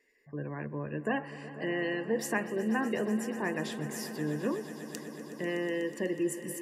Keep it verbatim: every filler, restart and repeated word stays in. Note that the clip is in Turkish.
var bu arada. Ee, web sayfalarından bir alıntıyı paylaşmak istiyorum. Ee, Tarabiz